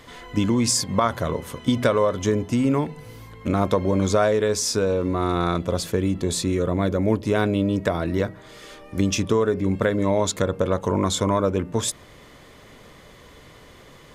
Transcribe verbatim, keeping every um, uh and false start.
di Luis Bacalov, italo-argentino, nato a Buenos Aires ma trasferitosi oramai da molti anni in Italia, vincitore di un premio Oscar per la colonna sonora del Postino.